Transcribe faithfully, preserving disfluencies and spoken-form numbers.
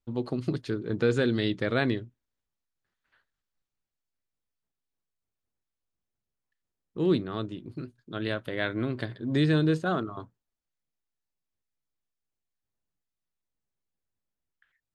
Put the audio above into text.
tampoco muchos. Entonces el Mediterráneo. Uy, no, di- no le iba a pegar nunca. ¿Dice dónde está o no?